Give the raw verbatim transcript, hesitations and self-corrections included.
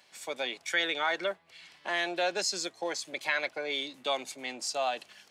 for the trailing idler. And uh, this is of course mechanically done from inside.